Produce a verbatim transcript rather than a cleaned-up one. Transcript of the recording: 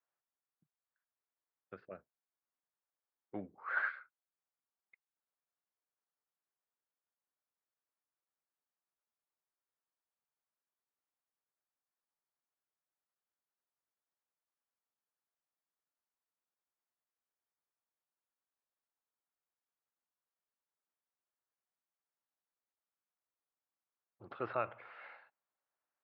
Das war uh. Interessant.